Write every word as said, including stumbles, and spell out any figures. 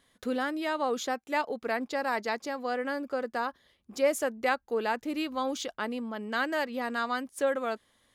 थुलान ह्या वंशांतल्या उपरांतच्या राजांचें वर्णन करता, जे सद्या कोलाथिरी वंश आनी मन्नानर ह्या नांवान चड वळखतात.